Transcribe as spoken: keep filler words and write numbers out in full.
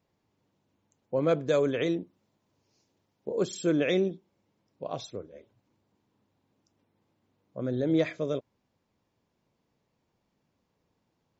ومبدأ العلم وأس العلم وأصل العلم. ومن لم يحفظ